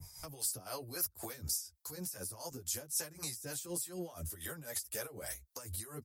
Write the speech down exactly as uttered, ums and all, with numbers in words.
Travel style with Quince. Quince has all the jet-setting essentials you'll want for your next getaway, like Europe.